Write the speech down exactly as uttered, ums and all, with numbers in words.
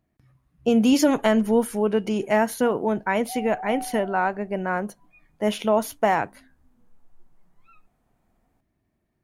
In diesem Entwurf wurde die erste und einzige Einzellage genannt, der Schlossberg.